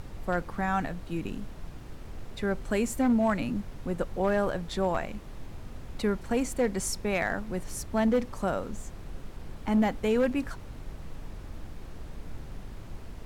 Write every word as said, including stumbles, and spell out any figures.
for a crown of beauty, to replace their mourning with the oil of joy, to replace their despair with splendid clothes, and that they would be